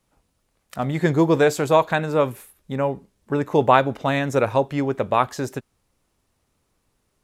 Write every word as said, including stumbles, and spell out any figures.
Um, you can Google this. There's all kinds of, you know, really cool Bible plans that'll help you with the boxes to